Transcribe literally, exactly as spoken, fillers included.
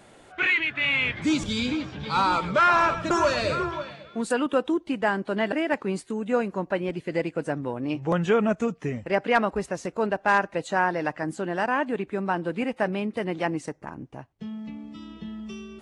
Dischi a Matrue. Un saluto a tutti da Antonella Rera qui in studio in compagnia di Federico Zamboni. Buongiorno a tutti. Riapriamo questa seconda parte speciale La canzone alla radio ripiombando direttamente negli anni settanta.